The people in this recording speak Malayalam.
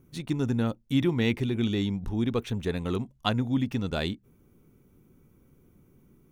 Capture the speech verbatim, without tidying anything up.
ജിക്കുന്നതിന് ഇരുമേഖലകളിലെയും ഭൂരിപക്ഷം ജനങ്ങളും അനുകൂലിക്കുന്നതായി